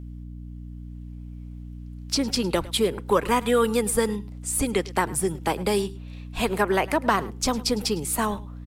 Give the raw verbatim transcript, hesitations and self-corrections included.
Chương trình đọc truyện của Radio Nhân dân xin được tạm dừng tại đây. Hẹn gặp lại các bạn trong chương trình sau.